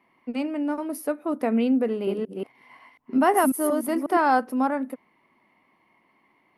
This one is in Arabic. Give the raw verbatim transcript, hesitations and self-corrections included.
اتنين منهم الصبح وتمرين بالليل. بس وفضلت اتمرن كده